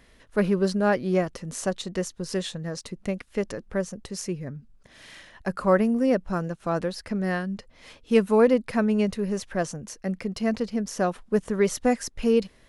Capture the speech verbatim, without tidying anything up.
for he was not yet in such a disposition as to think fit at present to see him. Accordingly, upon the father's command, he avoided coming into his presence, and contented himself with the respects paid